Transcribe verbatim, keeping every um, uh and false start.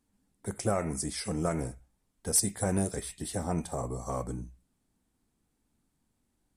beklagen sich schon lange, dass sie keine rechtliche Handhabe haben.